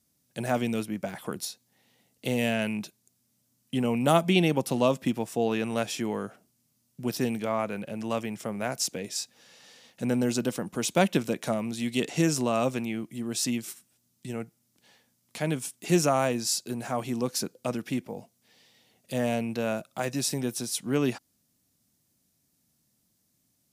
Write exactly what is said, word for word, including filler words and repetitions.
and having those be backwards. And, you know, not being able to love people fully unless you're within God and, and loving from that space. And then there's a different perspective that comes. You get his love and you, you receive, you know, kind of his eyes and how he looks at other people. And uh, I just think that it's really